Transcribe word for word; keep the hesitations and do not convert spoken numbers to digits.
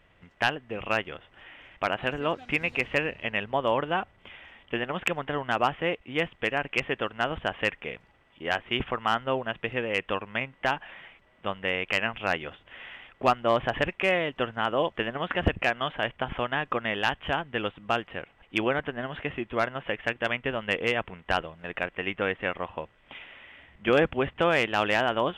tal de rayos. Para hacerlo tiene que ser en el modo horda. Tendremos que montar una base y esperar que ese tornado se acerque, y así formando una especie de tormenta donde caerán rayos. Cuando se acerque el tornado tendremos que acercarnos a esta zona con el hacha de los Vulture. Y bueno, tendremos que situarnos exactamente donde he apuntado, en el cartelito ese rojo. Yo he puesto en la oleada dos